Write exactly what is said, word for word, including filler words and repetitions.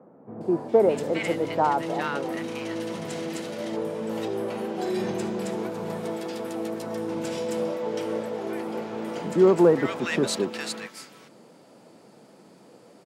be fitted into the job at hand. Bureau of Labor Statistics